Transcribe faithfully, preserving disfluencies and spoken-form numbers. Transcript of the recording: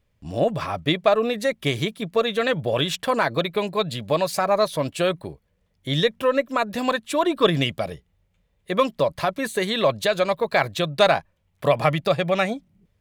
ମୁଁ ଭାବିପାରୁନି ଯେ କେହି କିପରି ଜଣେ ବରିଷ୍ଠ ନାଗରିକଙ୍କ ଜୀବନସାରାର ସଞ୍ଚୟକୁ ଇଲେକ୍ଟ୍ରୋନିକ୍ ମାଧ୍ୟମରେ ଚୋରି କରିନେଇପାରେ, ଏବଂ ତଥାପି ସେହି ଲଜ୍ଜାଜନକ କାର୍ଯ୍ୟ ଦ୍ୱାରା ପ୍ରଭାବିତ ହେବ ନାହିଁ।